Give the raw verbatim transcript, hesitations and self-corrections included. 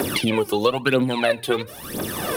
team with a little bit of momentum.